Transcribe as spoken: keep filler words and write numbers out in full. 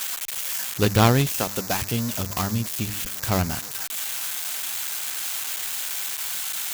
Ligari sought the backing of Army Chief Karamat.